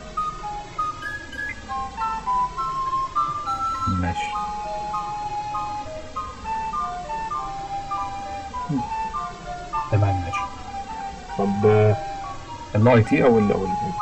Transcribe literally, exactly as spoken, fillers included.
ماشي. تمام ماشي. طب الاي تي او ال او ال